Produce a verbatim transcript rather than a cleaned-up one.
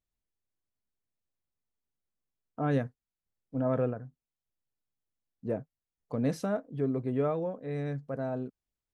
Ah, ya, una barra larga. Ya. Con esa, yo lo que yo hago es para